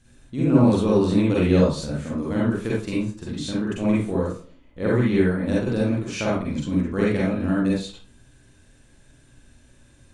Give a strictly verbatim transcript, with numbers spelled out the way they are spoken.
You know as well as anybody else that from November fifteenth to December twenty-fourth, every year an epidemic of shopping is going to break out in our midst.